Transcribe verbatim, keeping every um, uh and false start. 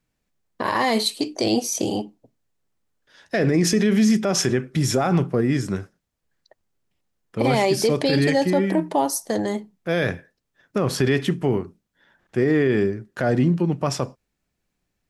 Ah, acho que tem, sim. É, nem seria visitar, seria pisar no país, né? Então É, acho que aí só depende teria da tua que. proposta, né? É. Não, seria tipo ter carimbo no passaporte